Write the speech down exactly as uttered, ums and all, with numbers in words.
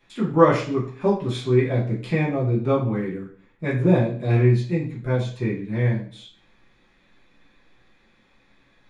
Mister Brush looked helplessly at the can on the dumbwaiter, and then at his incapacitated hands.